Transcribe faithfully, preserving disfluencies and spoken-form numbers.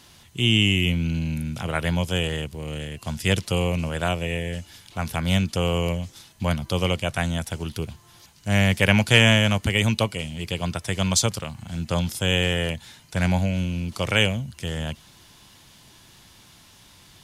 y mmm, hablaremos de pues, conciertos, novedades, lanzamientos, bueno, todo lo que atañe a esta cultura. Eh, queremos que nos peguéis un toque y que contactéis con nosotros. Entonces tenemos un correo que